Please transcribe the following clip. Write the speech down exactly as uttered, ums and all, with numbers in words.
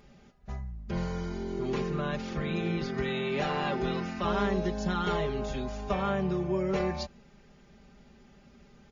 With my freeze ray I will find the time to find the words